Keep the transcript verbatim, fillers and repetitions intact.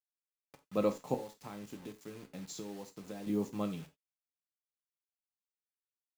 But of course, times were different, and so was the value of money.